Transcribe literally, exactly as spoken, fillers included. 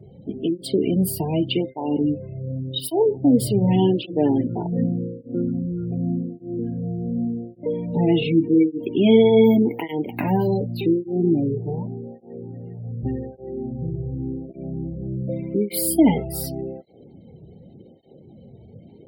into inside your body, someplace around your belly button. As you breathe in and out through your navel, you sense